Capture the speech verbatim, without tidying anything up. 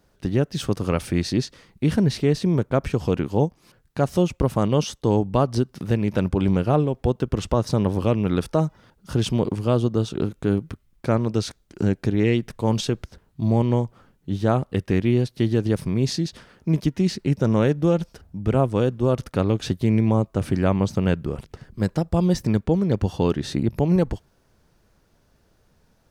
Για τις φωτογραφίσεις είχαν σχέση με κάποιο χορηγό, καθώς προφανώς το budget δεν ήταν πολύ μεγάλο, οπότε προσπάθησαν να βγάλουν λεφτά χρησιμο... βγάζοντας, κάνοντας create concept μόνο για εταιρείες και για διαφημίσεις. Νικητής ήταν ο Edward. Μπράβο Edward, καλό ξεκίνημα, τα φιλιά μας στον Edward. Μετά πάμε στην επόμενη αποχώρηση. Η επόμενη αποχώρηση